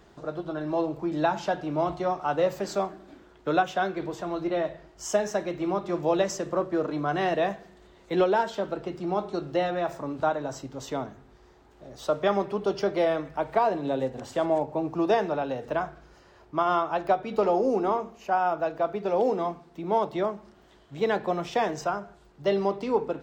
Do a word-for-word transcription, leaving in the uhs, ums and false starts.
soprattutto nel modo in cui lascia Timoteo ad Efeso, lo lascia anche, possiamo dire, senza che Timoteo volesse proprio rimanere, e lo lascia perché Timoteo deve affrontare la situazione. Eh, sappiamo tutto ciò che accade nella lettera, stiamo concludendo la lettera, ma al capitolo uno, già dal capitolo uno, Timoteo viene a conoscenza del motivo per